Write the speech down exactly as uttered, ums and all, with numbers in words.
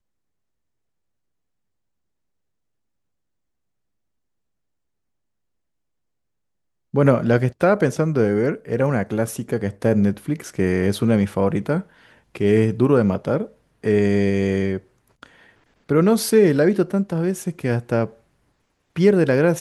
Bueno, la que estaba pensando de ver era una clásica que está en Netflix, que es una de mis favoritas, que es Duro de Matar. Eh, pero no sé, la he visto tantas veces que hasta pierde la gracia.